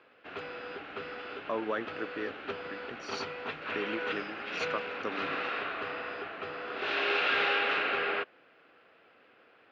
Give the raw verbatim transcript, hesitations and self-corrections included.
A white repair apprentice, barely flaming, struck the woman.